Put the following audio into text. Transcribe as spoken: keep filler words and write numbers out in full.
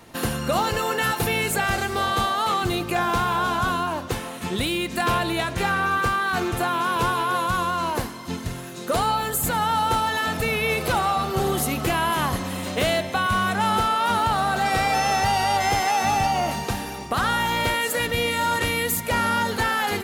Con una fisarmonica l'Italia canta, consolati con musica e parole. Paese mio riscalda il